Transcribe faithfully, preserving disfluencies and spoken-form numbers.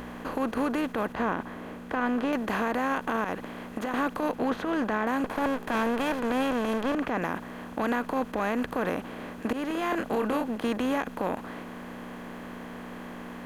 ᱦᱩᱫᱽᱦᱩᱫᱤ ᱴᱚᱴᱷᱟ ᱠᱟᱝᱜᱮᱨ ᱫᱷᱟᱨᱟ ᱟᱨ ᱡᱟᱦᱟᱸ ᱠᱚ ᱩᱥᱩᱞ ᱫᱟᱲᱟᱝ ᱠᱷᱚᱱ ᱠᱟᱝᱜᱮᱨ ᱱᱟᱹᱭ ᱞᱤᱸᱜᱤᱱ ᱠᱟᱱᱟ ᱚᱱᱟ ᱠᱚ ᱯᱚᱭᱮᱱᱴ ᱠᱚᱨᱮ ᱫᱷᱤᱨᱤᱭᱟᱱ ᱩᱰᱩᱠ ᱜᱤᱰᱤᱭᱟᱜ ᱠᱚ